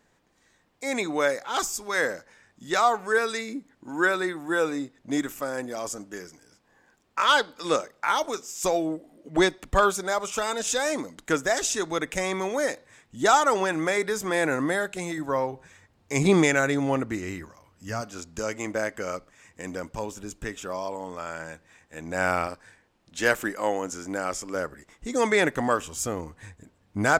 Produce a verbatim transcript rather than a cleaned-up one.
Anyway, I swear, y'all really, really, really need to find y'all some business. I look, I was so with the person that was trying to shame him because that shit would have came and went. Y'all done went and made this man an American hero, and he may not even want to be a hero. Y'all just dug him back up and done posted his picture all online, and now Jeffrey Owens is now a celebrity. He gonna be in a commercial soon. Not